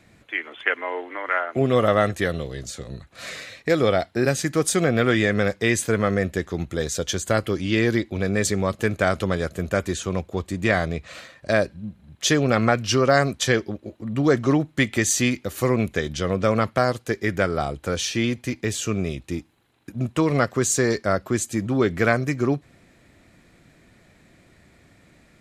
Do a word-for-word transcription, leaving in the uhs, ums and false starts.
Sì, non siamo un'ora... Un'ora avanti a noi, insomma. E allora, la situazione nello Yemen è estremamente complessa. C'è stato ieri un ennesimo attentato, ma gli attentati sono quotidiani. Eh, c'è una maggioranza, c'è due gruppi che si fronteggiano da una parte e dall'altra, sciiti e sunniti. Intorno a, queste, a questi due grandi gruppi